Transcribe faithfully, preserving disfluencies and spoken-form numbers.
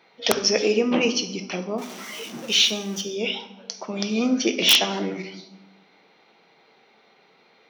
Imyitozo iri muri iki gitabo ishingiye ku nkingi eshanu